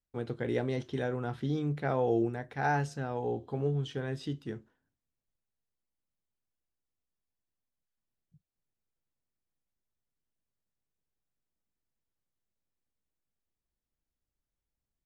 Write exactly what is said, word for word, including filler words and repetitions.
¿Me tocaría a mí alquilar una finca o una casa o cómo funciona el sitio?